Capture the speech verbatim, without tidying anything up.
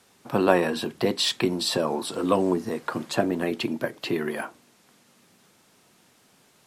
Upper layers of dead skin cells along with their contaminating bacteria.